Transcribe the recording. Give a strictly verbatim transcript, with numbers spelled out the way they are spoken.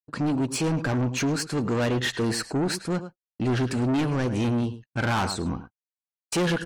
книгу тем, кому чувство говорит, что искусство лежит вне владений разума. Те же,